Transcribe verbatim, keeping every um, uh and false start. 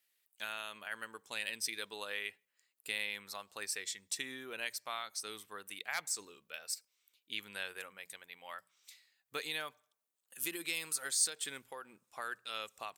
Um, I remember playing N C double A games on PlayStation two and Xbox. Those were the absolute best, even though they don't make them anymore. But, you know, video games are such an important part of pop